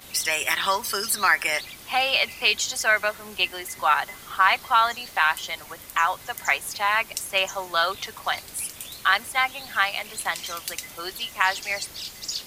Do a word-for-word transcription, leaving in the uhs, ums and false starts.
Today at Whole Foods Market. Hey, it's Paige DeSorbo from Giggly Squad. High quality fashion without the price tag. Say hello to Quince. I'm snagging high-end essentials like cozy cashmere.